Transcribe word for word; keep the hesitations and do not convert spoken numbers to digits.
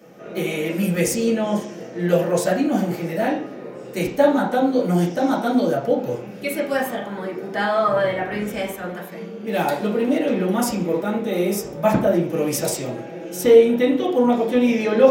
eh, mis vecinos, los rosarinos en general, te está matando, nos está matando de a poco. ¿Qué se puede hacer como diputado de la provincia de Santa Fe? Mira, lo primero y lo más importante es basta de improvisación. Se intentó por una cuestión ideológica